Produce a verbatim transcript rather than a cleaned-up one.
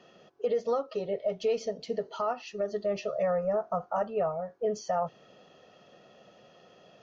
It is located adjacent to the posh residential area of Adyar in South.